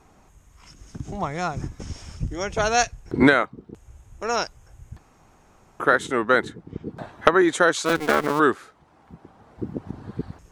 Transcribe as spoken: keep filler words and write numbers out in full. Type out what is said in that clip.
Oh my god. You want to try that? No. Why not? Crash into a bench. How about you try sliding down the roof?